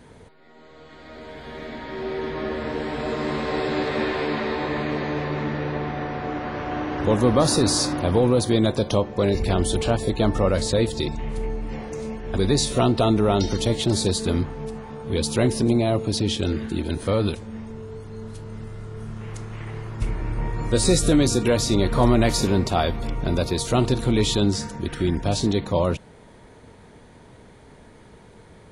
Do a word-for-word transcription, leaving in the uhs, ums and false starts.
Volvo buses have always been at the top when it comes to traffic and product safety. And with this front underrun protection system, we are strengthening our position even further. The system is addressing a common accident type, and that is frontal collisions between passenger cars.